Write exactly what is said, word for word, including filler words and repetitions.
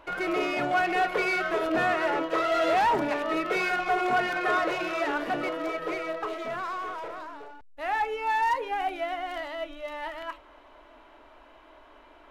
وانا في تمام يا ولد حبيبي طولت عليا خلتني في طحيان يا يا يا يا